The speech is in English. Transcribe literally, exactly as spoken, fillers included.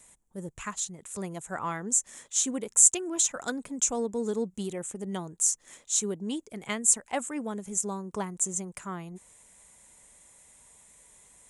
With a passionate fling of her arms, she would extinguish her uncontrollable little beater for the nonce. She would meet and answer every one of his long glances in kind.